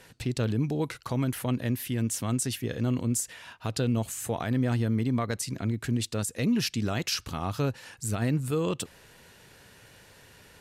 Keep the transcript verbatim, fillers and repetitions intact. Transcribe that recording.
Peter Limburg, kommend von N vierundzwanzig. Wir erinnern uns, hatte noch vor einem Jahr hier im Medienmagazin angekündigt, dass Englisch die Leitsprache sein wird.